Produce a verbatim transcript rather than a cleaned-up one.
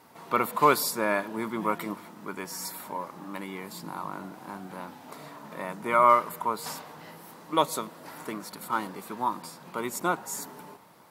But of course, uh, we've been working with this for many years now, and, and uh, uh, there are, of course, lots of things to find if you want, but it's not